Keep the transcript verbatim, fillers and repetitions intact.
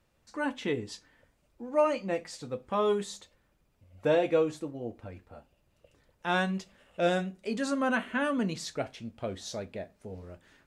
Scratches. Right next to the post, there goes the wallpaper. And um, it doesn't matter how many scratching posts I get for her.